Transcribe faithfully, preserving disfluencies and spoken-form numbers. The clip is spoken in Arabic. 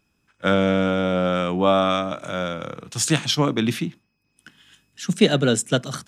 أه وتصليح الشوائب اللي فيه. شو في أبرز ثلاث أخطاء